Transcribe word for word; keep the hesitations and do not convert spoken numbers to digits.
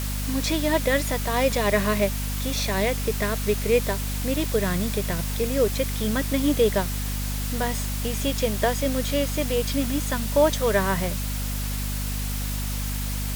मुझे यह डर सताए जा रहा है कि शायद किताब विक्रेता मेरी पुरानी किताब के लिए उचित कीमत नहीं देगा। बस इसी चिंता से मुझे इसे बेचने में संकोच हो रहा है।